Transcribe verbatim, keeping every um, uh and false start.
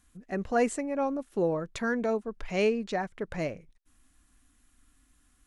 and placing it on the floor, turned over page after page.